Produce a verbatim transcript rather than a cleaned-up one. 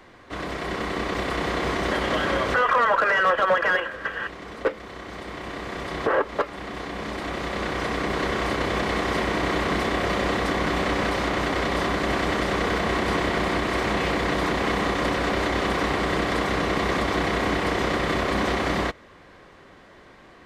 Normal Command, Northumberland County.